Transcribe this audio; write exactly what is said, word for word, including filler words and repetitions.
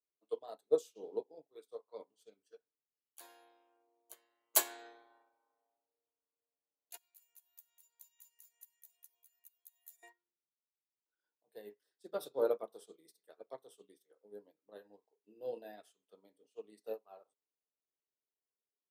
Automatico da solo con questo accordo semplice. Okay, si passa poi alla parte solistica. La parte solistica ovviamente Brian Molko non è assolutamente un solista, ma